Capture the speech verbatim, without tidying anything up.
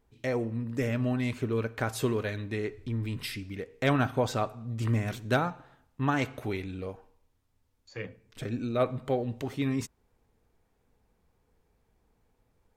è un demone che lo cazzo lo rende invincibile. È una cosa di merda, ma è quello. Sì. Cioè la, un po' un pochino di